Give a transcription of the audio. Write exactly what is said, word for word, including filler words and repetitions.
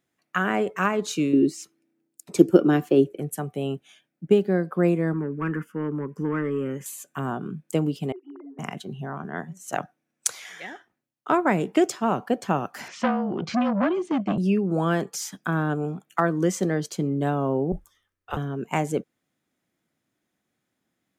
I I choose to put my faith in something bigger, greater, more wonderful, more glorious um, than we can imagine here on earth. So, yeah. All right. Good talk. Good talk. So, Tennille, what is it that you want um, our listeners to know um, as it